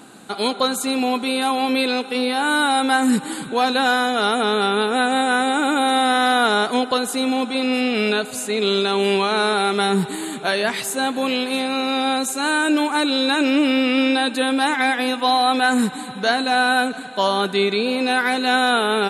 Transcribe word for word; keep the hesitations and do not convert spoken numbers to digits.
أقسم بيوم القيامة ولا أقسم بالنفس اللوامة أيحسب الإنسان أن لن نجمع عظامه بلى قادرين على